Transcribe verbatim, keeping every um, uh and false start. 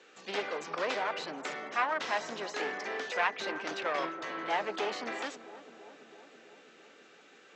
Vehicle's great options: power passenger seat, traction control, navigation system.